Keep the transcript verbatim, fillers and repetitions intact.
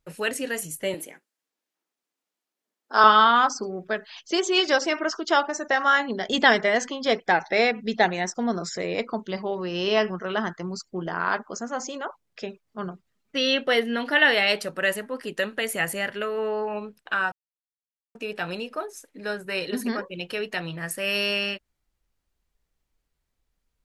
fuerza y resistencia. Ah, súper. Sí, sí, yo siempre he escuchado que ese tema de gimnasio, y también tienes que inyectarte vitaminas como, no sé, complejo B, algún relajante muscular, cosas así, ¿no? ¿Qué? ¿O no? Sí, pues nunca lo había hecho, pero hace poquito empecé a hacerlo a multivitamínicos, los de los que Ujú. contienen que vitamina C,